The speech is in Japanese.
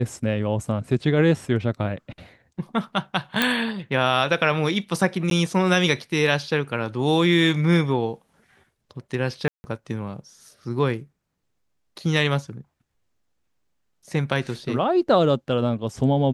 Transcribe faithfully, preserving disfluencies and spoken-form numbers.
ですね、岩尾さん。世知辛いですよ、社会。いやー、だからもう一歩先にその波が来ていらっしゃるから、どういうムーブを取ってらっしゃるのかっていうのは、すごい気になりますよね。先輩として。ライターだったらなんかそのまま